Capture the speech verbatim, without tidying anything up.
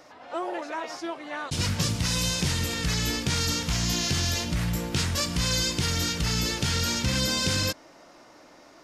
On lâche rien.